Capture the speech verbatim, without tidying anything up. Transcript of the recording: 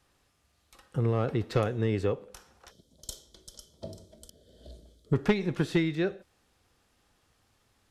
and lightly tighten these up. Repeat the procedure